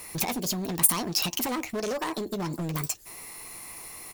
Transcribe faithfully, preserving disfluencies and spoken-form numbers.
Veröffentlichungen im Bastei- und Höttge Verlag wurde Lora in Yvonne umbenannt.